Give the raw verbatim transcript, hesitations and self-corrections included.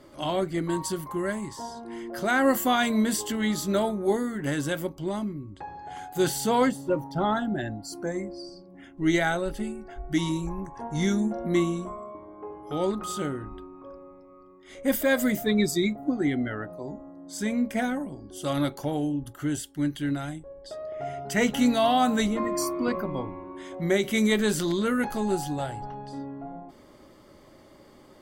arguments of grace, clarifying mysteries no word has ever plumbed, the source of time and space, reality, being, you, me, all absurd. If everything is equally a miracle, sing carols on a cold, crisp winter night, taking on the inexplicable, making it as lyrical as light.